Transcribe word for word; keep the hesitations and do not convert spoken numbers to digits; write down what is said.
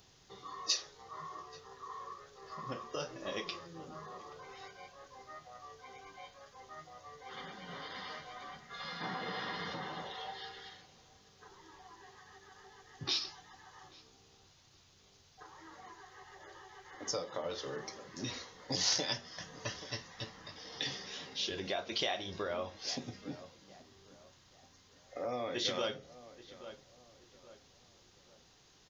What the heck? That's how cars work. Should've got the caddy, bro. Oh my God. It should be like,